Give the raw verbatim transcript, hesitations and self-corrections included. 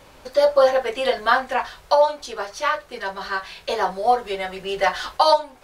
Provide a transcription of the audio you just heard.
Usted puede repetir el mantra Om Shiva Shakti Namaha, el amor viene a mi vida. Om